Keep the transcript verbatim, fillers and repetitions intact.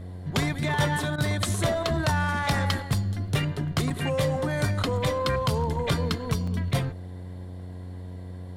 We've got to live some life before we're cold.